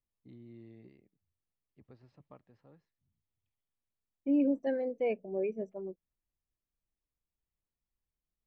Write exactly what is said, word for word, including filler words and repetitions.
y, y pues esa parte, ¿sabes? Sí, justamente como dices, como